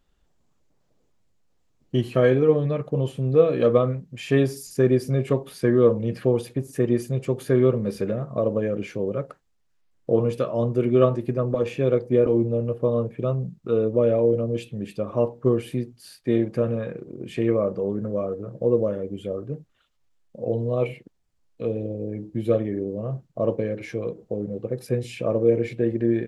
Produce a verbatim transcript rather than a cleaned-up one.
Hikayeli oyunlar konusunda ya ben şey serisini çok seviyorum. Need for Speed serisini çok seviyorum mesela araba yarışı olarak. Onu işte Underground ikiden başlayarak diğer oyunlarını falan filan e, bayağı oynamıştım işte. Hot Pursuit diye bir tane şeyi vardı, oyunu vardı. O da bayağı güzeldi. Onlar e, güzel geliyor bana. Araba yarışı oyunu olarak. Sen hiç araba yarışı ile ilgili